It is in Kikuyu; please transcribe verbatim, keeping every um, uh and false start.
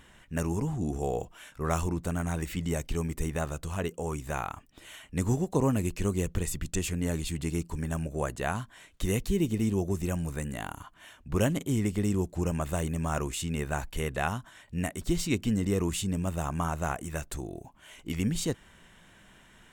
naruo rũhuho rũrahurutana na thibidi ya kilomita ithathatũ harĩ o ithaa. Nĩguo gũkorwo na gĩkĩro gĩa precipitation ya gĩcunjĩ gĩa ikũmi na mũgwanja kĩrĩa kĩrĩgĩrĩirwo gũthira mũthenya, mbura nĩ ĩrĩgĩrĩirwo kuura mathaa-inĩ ma rũcinĩ thaa kenda na ikĩe cigĩkinyeria rũcinĩ mathaa ma thaa ithatũ. Ithimi cia